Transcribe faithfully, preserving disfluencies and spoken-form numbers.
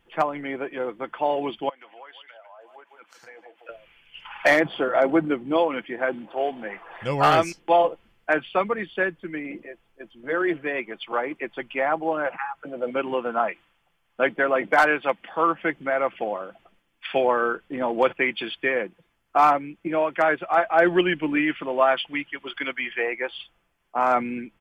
telling me that, you know, the call was going to voicemail. I wouldn't have been able to answer. I wouldn't have known if you hadn't told me. No worries. Um, well, as somebody said to me, it's, it's very Vegas, right? It's a gamble and it happened in the middle of the night. Like, they're like, that is a perfect metaphor for, you know, what they just did. Um, you know, guys, I, I really believe for the last week it was going to be Vegas. Um,